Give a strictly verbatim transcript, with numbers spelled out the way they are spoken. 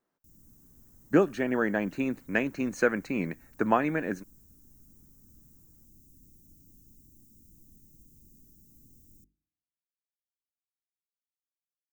Built January nineteenth, nineteen seventeen, the monument is